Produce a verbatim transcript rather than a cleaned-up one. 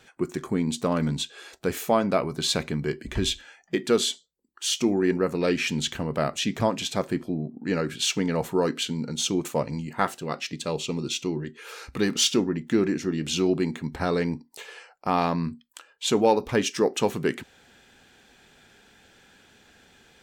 with the Queen's diamonds. They find that with the second bit because it does story and revelations come about. So you can't just have people, you know, swinging off ropes and, and sword fighting. You have to actually tell some of the story. But it was still really good. It was really absorbing, compelling. Um, so while the pace dropped off a bit,